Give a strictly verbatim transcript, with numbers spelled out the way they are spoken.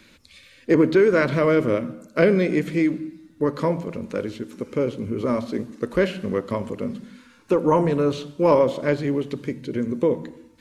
It would do that, however, only if he were confident, that is, if the person who's asking the question were confident, that Romulus was as he was depicted in the book.